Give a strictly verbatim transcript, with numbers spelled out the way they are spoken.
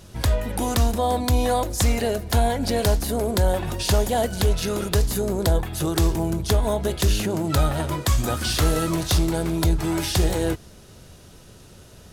غروبا میام زیر پنجرتونم، شاید یه جور بتونم تو رو اونجا بکشونم. نقشه میچینم یه گوشه